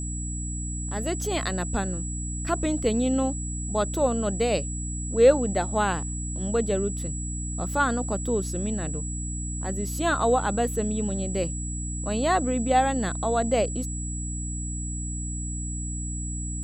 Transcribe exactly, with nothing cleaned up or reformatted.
Adze kye anapa no, kapintanyi no bɔtoo no dɛ weewu da hɔ a mbogya rutun. Ɔfaa no kɔtoo Sumina do. Adzesua a ɔwɔ abasɛm yi mu nye dɛ, wɔnyɛ aber biara na ɔwɔ dɛ